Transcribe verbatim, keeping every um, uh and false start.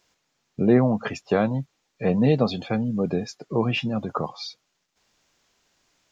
Leon Cristiani est né dans une famille modeste originaire de Corse.